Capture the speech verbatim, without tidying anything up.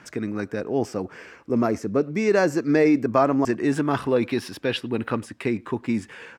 It's getting like that also, Lamaisa. But be it as it may, the bottom line is it is a machlokes, especially when it comes to cake, cookies,